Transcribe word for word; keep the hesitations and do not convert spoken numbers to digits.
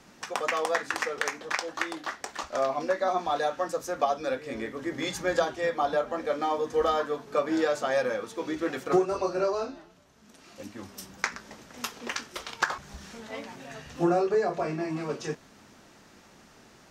आपको पता होगा ऋषि सबको कि आ, हमने कहा हम माल्यार्पण सबसे बाद में रखेंगे, क्योंकि बीच में जाके माल्यार्पण करना वो थोड़ा जो कवि या शायर है उसको बीच में different. Poonam Agarwal, thank you. Kunal भाई आप आईना आएंगे बच्चे।